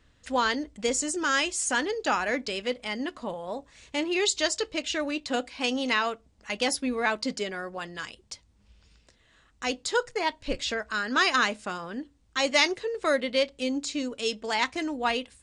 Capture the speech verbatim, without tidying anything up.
One, this is my son and daughter, David and Nicole, and here's just a picture we took hanging out. I guess we were out to dinner one night. I took that picture on my iPhone. I then converted it into a black and white